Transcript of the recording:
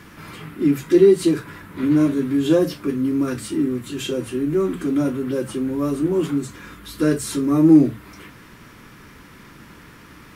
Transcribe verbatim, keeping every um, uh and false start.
И в-третьих, не надо бежать, поднимать и утешать ребенка, надо дать ему возможность встать самому